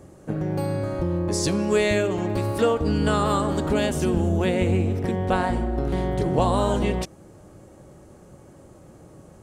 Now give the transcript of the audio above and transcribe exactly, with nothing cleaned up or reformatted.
Soon we'll be floating on the crest of a wave. Goodbye to all your